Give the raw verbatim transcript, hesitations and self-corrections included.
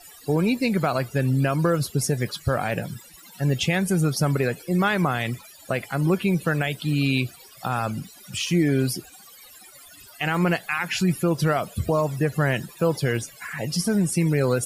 But when you think about like the number of specifics per item and the chances of somebody, like in my mind, like I'm looking for Nike um, shoes and I'm going to actually filter out twelve different filters, it just doesn't seem realistic.